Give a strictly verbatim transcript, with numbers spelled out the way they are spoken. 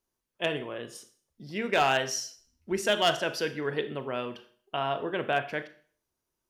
Anyways, you guys, we said last episode you were hitting the road. Uh, we're going to backtrack.